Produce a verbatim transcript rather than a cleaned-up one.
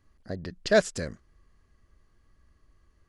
I detest him.